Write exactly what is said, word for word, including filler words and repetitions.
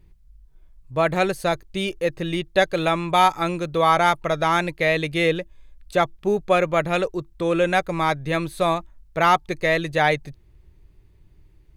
बढ़ल शक्ति एथलीटक लम्बा अङ्ग द्वारा प्रदान कयल गेल चप्पू पर बढ़ल उत्तोलनक माध्यमसँ प्राप्त कयल जायत।